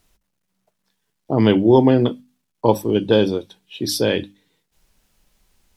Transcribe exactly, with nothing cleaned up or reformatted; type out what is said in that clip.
"I'm a woman of the desert," she said.